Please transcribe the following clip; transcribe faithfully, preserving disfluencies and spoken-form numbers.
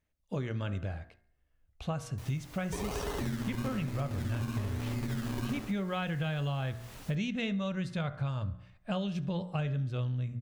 or your money back. Plus, at these prices, you're burning rubber, not cash. Keep your ride or die alive at ebay motors dot com. Eligible items only.